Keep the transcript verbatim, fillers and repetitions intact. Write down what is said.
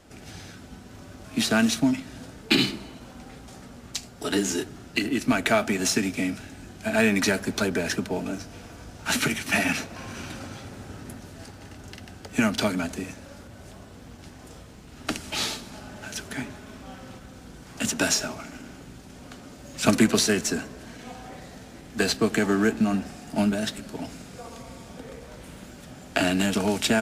You sign this for me? What is it? It's my copy of the City game. I didn't exactly play basketball, but I was a pretty good fan. You know what I'm talking about, do you? That's okay. It's a bestseller. Some people say it's the best book ever written on, on basketball. And there's a whole chapter